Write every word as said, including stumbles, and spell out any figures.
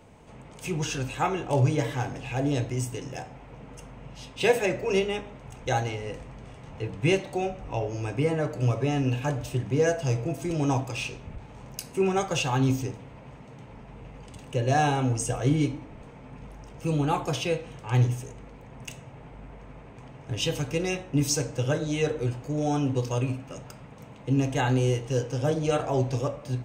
في بشرة حمل او هي حامل حاليا باذن الله. شايف هيكون هنا يعني بيتكم او ما بينك وما بين حد في البيت هيكون في مناقشة، في مناقشة عنيفة، كلام وزعيق، في مناقشة عنيفة. انا شايفك هنا نفسك تغير الكون بطريقتك، انك يعني تغير او